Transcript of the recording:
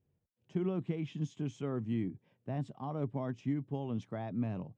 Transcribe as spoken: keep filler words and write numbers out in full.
Two locations to serve you. That's Auto Parts U-Pull and Scrap Metal.